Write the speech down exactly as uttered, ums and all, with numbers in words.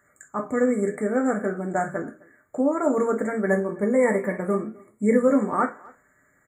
அப்பொழுது இரு கிழவர்கள் வந்தார்கள். கோர உருவத்துடன் விளங்கும் பிள்ளையாரை கண்டதும் இருவரும்